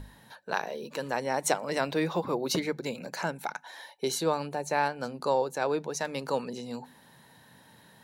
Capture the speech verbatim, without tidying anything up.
来跟大家讲了讲对于《后会无期》这部电影的看法，也希望大家能够在微博下面跟我们进行